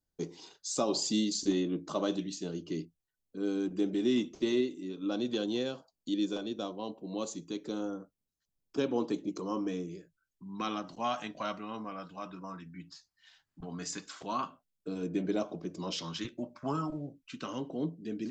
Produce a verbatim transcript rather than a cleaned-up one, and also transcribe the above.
Ça aussi, c'est le travail de Luis Enrique. Euh, Dembélé était, l'année dernière et les années d'avant, pour moi, c'était qu'un très bon techniquement, mais maladroit, incroyablement maladroit devant les buts. Bon, mais cette fois, euh, Dembélé a complètement changé au point où tu t'en rends compte, Dembélé